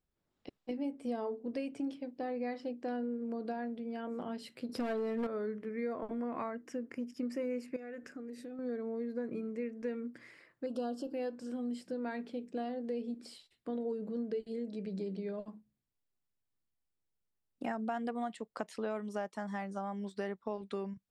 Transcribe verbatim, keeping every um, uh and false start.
Evet ya, bu dating app'ler gerçekten modern dünyanın aşk hikayelerini öldürüyor ama artık hiç kimseyle hiçbir yerde tanışamıyorum. O yüzden indirdim ve gerçek hayatta tanıştığım erkekler de hiç bana uygun değil gibi geliyor. Ya ben de buna çok katılıyorum, zaten her zaman muzdarip olduğum.